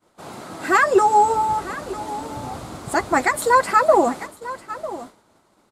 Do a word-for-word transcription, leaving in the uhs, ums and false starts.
Hallo! Hallo! Sag mal ganz laut Hallo! Ganz laut Hallo!